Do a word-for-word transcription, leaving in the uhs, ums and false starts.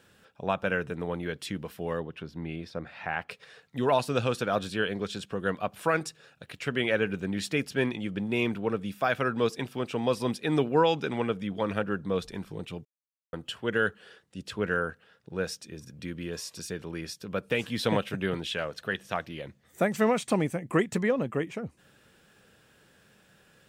A lot better than the one you had two before, which was me, some hack. You were also the host of Al Jazeera English's program Up Front, a contributing editor to The New Statesman, and you've been named one of the five hundred most influential Muslims in the world and one of the one hundred most influential on Twitter. The Twitter list is dubious, to say the least. But thank you so much for doing the show. It's great to talk to you again. Thanks very much, Tommy. Great to be on a great show.